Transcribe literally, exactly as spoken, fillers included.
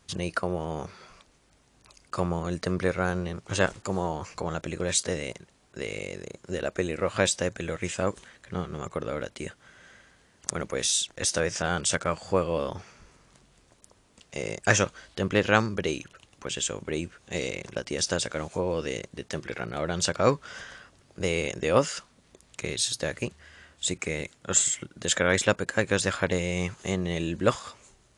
Disney como como el Temple Run, en, o sea, como, como la película este de, de, de, de la pelirroja esta de pelo rizado, que no, no me acuerdo ahora, tío. Bueno, pues esta vez han sacado juego... Eh, ah, eso, Temple Run Brave. Pues eso, Brave, eh, la tía está a sacar un juego de, de Temple Run. Ahora han sacado de, de Oz, que es este de aquí. Así que os descargáis la A P K que os dejaré en el blog.